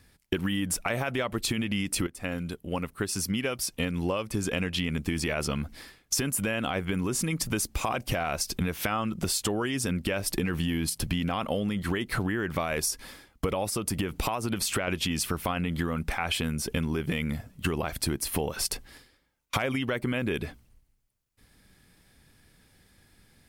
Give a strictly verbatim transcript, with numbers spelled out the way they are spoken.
It reads, I had the opportunity to attend one of Chris's meetups and loved his energy and enthusiasm. Since then, I've been listening to this podcast and have found the stories and guest interviews to be not only great career advice, but also to give positive strategies for finding your own passions and living your life to its fullest. Highly recommended.